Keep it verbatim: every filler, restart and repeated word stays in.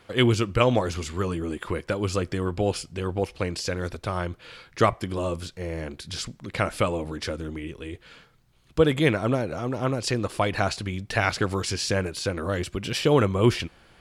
It was Belmar's was really, really quick. That was like they were both they were both playing center at the time, dropped the gloves and just kind of fell over each other immediately. But again, I'm not I'm not, I'm not saying the fight has to be Tasker versus Sen at center ice, but just showing emotion.